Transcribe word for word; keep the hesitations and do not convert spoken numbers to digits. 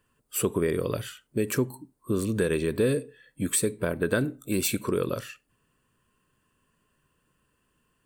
sokuveriyorlar ve çok hızlı derecede yüksek perdeden ilişki kuruyorlar.